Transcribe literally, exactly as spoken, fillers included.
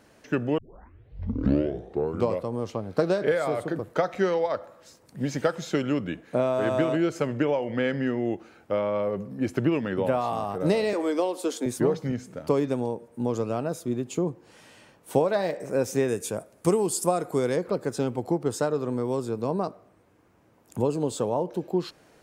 Da, tamo je još lanje. E, a kako je ovak? Mislim, kako su ljudi? Vidio sam bila u Memiju, jeste bili u McDonald'su? Da, ne, ne, u McDonald'su još nismo. Još niste. To idemo možda danas, vidit ću. Fora je sljedeća. Prvu stvar koju je rekla, kad sam je pokupio s aerodroma i vozio doma, vozimo se u autu kuš.